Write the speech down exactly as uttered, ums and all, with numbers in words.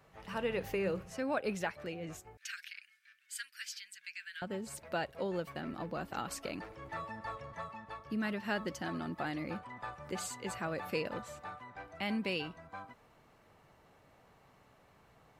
How did it feel? So what exactly is tucking? Some questions are bigger than others, but all of them are worth asking. You might have heard the term non-binary. This is how it feels. N B.